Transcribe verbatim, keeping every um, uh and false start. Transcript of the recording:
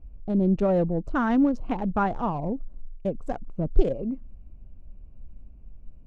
An enjoyable time was had by all, except the pig.